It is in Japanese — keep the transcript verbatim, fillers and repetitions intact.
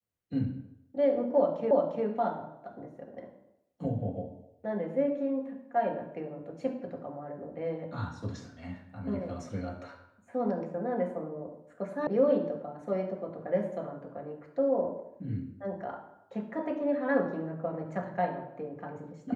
うん。で、向こうはきゅう、向こうはきゅうパーセントだったんですよね。ほうほうほう。なんで税金高いなっていうのとチップとかもあるので、ああ、そうでしたね。アメリカはそう、それがあった。そうなんですよ。なんでその、そこさ、美容院とかそういうとことかレストランとかに行くと、うん。なんか結果的に払う金額はめっちゃ高いなっていう感じでしうた。